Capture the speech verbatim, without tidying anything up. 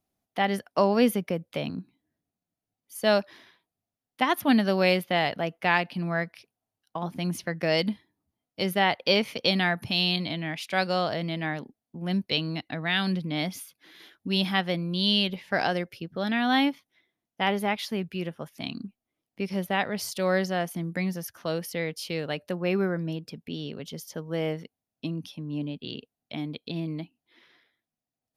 That is always a good thing. So, that's one of the ways that, like, God can work all things for good, is that if in our pain, in our struggle, and in our limping aroundness, we have a need for other people in our life, that is actually a beautiful thing because that restores us and brings us closer to, like, the way we were made to be, which is to live in community and in